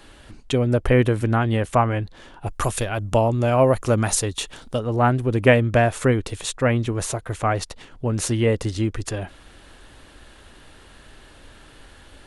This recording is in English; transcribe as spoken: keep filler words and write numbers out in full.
During the period of the nine-year famine, a prophet had borne the oracular message that the land would again bear fruit if a stranger was sacrificed once a year to Jupiter.